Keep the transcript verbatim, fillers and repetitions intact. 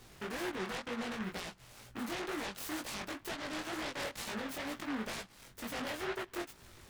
를 노려볼 만합니다. 이 정도 역시 다득점으로 해나갈 가능성이 큽니다. 두산의 핸드캡